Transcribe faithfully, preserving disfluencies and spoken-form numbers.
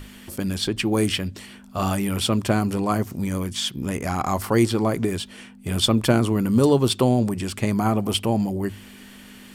In a situation, uh, you know, sometimes in life, you know, it's, I'll phrase it like this, you know, sometimes we're in the middle of a storm, we just came out of a storm, or we're